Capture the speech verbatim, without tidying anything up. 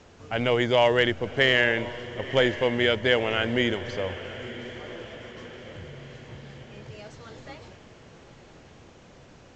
I know he's already preparing a place for me up there when I meet him, so.